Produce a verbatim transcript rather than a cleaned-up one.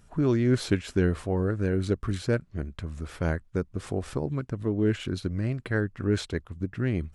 colloquial usage, therefore, there is a presentment of the fact that the fulfillment of a wish is a main characteristic of the dream.